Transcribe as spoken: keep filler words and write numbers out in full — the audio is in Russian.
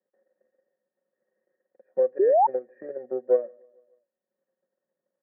смотреть мультфильм буба.